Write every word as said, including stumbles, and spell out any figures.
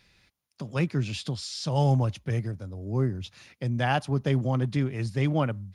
the Lakers are still so much bigger than the Warriors. And that's what they want to do, is they want to